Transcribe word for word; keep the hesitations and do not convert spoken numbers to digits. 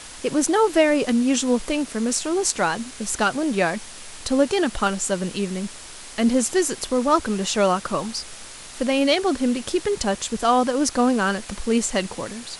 It was no very unusual thing for Mister Lestrade, of Scotland Yard, to look in upon us of an evening, and his visits were welcome to Sherlock Holmes, for they enabled him to keep in touch with all that was going on at the police headquarters.